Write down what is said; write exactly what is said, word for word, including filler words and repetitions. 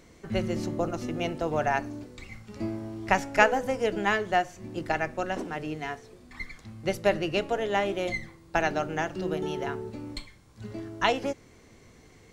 Desde su conocimiento voraz. Cascadas de guirnaldas y caracolas marinas desperdigué por el aire para adornar tu venida. Aire